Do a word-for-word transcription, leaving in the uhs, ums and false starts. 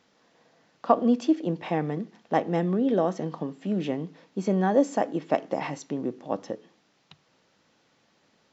Cognitive impairment, like memory loss and confusion, is another side effect that has been reported.